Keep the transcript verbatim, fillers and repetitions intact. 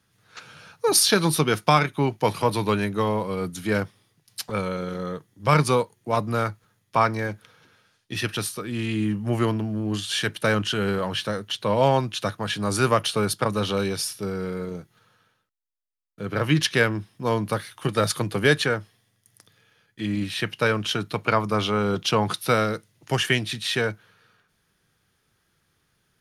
No, siedząc sobie w parku, podchodzą do niego e, dwie e, bardzo ładne panie i się przedsta- i mówią mu, że się pytają, czy, on się ta- czy to on, czy tak ma się nazywa, czy to jest prawda, że jest e, prawiczkiem. No tak, kurde, skąd to wiecie? I się pytają, czy to prawda, że czy on chce poświęcić się